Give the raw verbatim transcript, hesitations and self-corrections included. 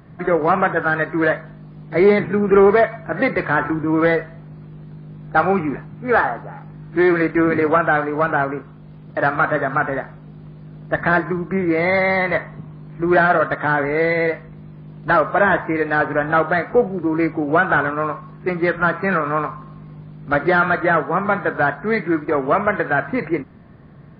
ပြီးတော့ဝါမတ္တသားနဲ့တူလိုက်အရင်လှူသလိုပဲအသစ်တစ်ခါလှူသလိုပဲတမိုးယူလာကြည့်ပါရဲ့ကြာတွေးလေတွေးလေဝမ်းသာလေဝမ်းသာလေအဲ့ဒါမှတ်ထားကြမှတ်ထားကြတခါလှူပြီးရဲ့တဲ့လှူရတော့တခါပဲတဲ့နောက်ပရစေရနာဆိုတော့နောက်ပိုင်းကိုကုသိုလ်လေးကိုဝမ်းသာလုံးလုံးစင်ကြယ်သနာရှင်းလုံးလုံးမကြမကြဝမ်းပတ္တတာတွေးတွေးပြီးတော့ဝမ်းပတ္တတာဖြစ်ဖြစ်